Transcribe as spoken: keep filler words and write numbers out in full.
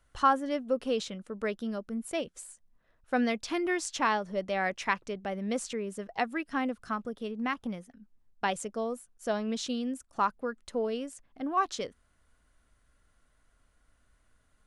positive vocation for breaking open safes. From their tenderest childhood, they are attracted by the mysteries of every kind of complicated mechanism: bicycles, sewing machines, clockwork toys, and watches.